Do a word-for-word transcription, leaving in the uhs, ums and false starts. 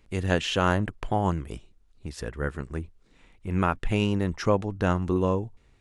"It has shined upon me," he said reverently, "in my pain and trouble down below.